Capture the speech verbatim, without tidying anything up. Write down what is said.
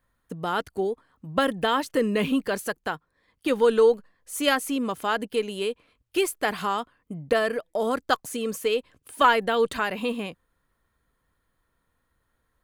بات کو برداشت نہیں کر سکتا کہ وہ لوگ سیاسی مفاد کے لیے کس طرح ڈر اور تقسیم سے فائدہ اٹھا رہے ہیں۔